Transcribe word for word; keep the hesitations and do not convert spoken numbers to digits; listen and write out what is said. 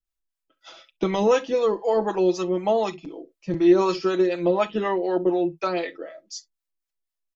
The molecular orbitals of a molecule can be illustrated in molecular orbital diagrams.